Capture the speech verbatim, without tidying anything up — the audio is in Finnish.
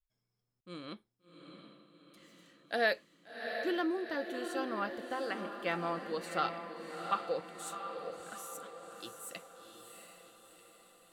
Mm. Öö, kyllä mun täytyy sanoa, että tällä hetkellä mä oon tuossa pakotuskohdassa itse.